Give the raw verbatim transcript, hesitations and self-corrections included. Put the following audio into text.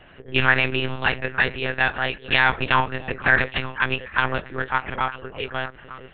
You know what I mean? Like, this idea that, like, yeah, we don't just declare the thing. I mean, kind of what you were talking about, Ava.